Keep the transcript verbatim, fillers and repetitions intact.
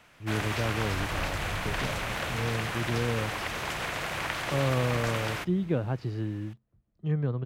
我觉得架构我就把它对掉了，因为我觉得，呃，第一个它其实因为没有那么